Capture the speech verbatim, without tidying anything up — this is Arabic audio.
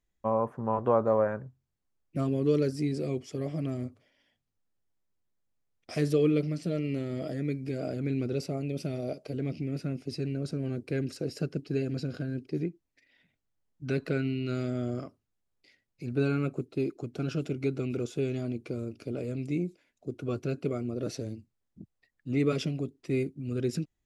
اه في الموضوع ده يعني. لا، موضوع لذيذ أوي بصراحة. أنا عايز أقول لك مثلا، آه، أيام الج... أيام المدرسة عندي مثلا، أكلمك من مثلا في سن مثلا وأنا كام في ستة ابتدائي مثلا، خلينا نبتدي. ده كان آه، البداية اللي أنا كنت كنت أنا شاطر جدا دراسيا يعني، ك... كالأيام دي كنت بترتب على المدرسة يعني. ليه بقى؟ عشان كنت المدرسين